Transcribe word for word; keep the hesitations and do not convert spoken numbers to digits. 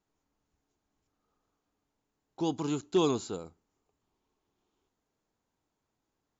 кол против тонуса